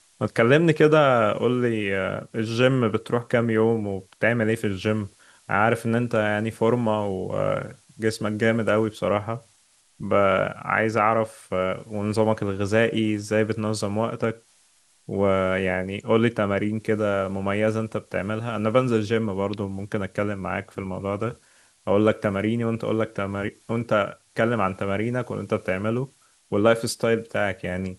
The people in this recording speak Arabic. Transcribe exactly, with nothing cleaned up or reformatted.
ما تكلمني كده، قول لي آه، الجيم بتروح كام يوم وبتعمل ايه في الجيم؟ عارف ان انت يعني فورمة وجسمك جامد قوي بصراحة. ب- عايز اعرف آه، ونظامك الغذائي ازاي بتنظم وقتك. ويعني قول لي تمارين كده مميزة انت بتعملها. انا بنزل جيم برضو، ممكن اتكلم معاك في الموضوع ده. اقول لك تماريني وانت اقول لك تمارين، وانت اتكلم عن تمارينك واللي انت بتعمله واللايف ستايل بتاعك يعني.